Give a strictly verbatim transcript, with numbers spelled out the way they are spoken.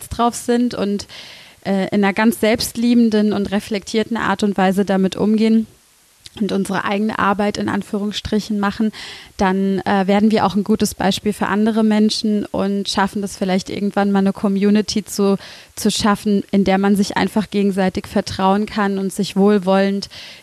drauf sind und äh, in einer ganz selbstliebenden und reflektierten Art und Weise damit umgehen und unsere eigene Arbeit in Anführungsstrichen machen, dann äh, werden wir auch ein gutes Beispiel für andere Menschen und schaffen das vielleicht irgendwann mal eine Community zu, zu schaffen, in der man sich einfach gegenseitig vertrauen kann und sich wohlwollend